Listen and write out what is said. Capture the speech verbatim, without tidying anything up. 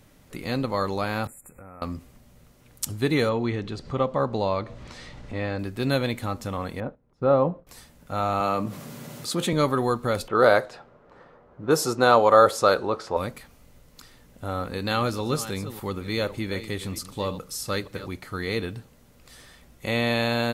At the end of our last um, video, we had just put up our blog, and it didn't have any content on it yet. So, um, switching over to WordPress Direct, this is now what our site looks like. Uh, it now has a listing for the V I P Vacations Club site that we created. And